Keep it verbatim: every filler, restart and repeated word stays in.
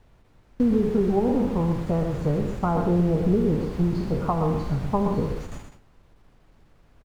He was rewarded for his services by being admitted into the College of Politics.